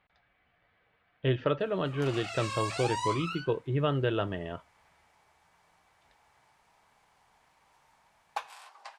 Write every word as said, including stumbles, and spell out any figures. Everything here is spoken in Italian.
È il fratello maggiore del cantautore politico Ivan Della Mea.